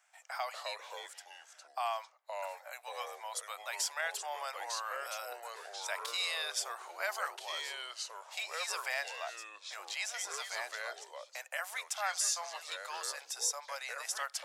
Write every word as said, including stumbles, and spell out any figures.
how he how moved. He moved. Um, um, we'll go to the most, but like Samaritan woman or uh, Zacchaeus or whoever it was, he, he's evangelized. You know, Jesus is evangelized, and every time someone he goes into somebody and they start